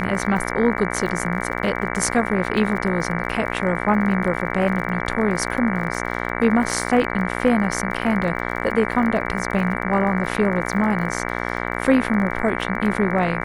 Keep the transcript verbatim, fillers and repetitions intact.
as must all good citizens, at the discovery of evildoers and the capture of one member of a band of notorious criminals, we must state in fairness and candour that their conduct has been, while on the field as minors, free from reproach in every way,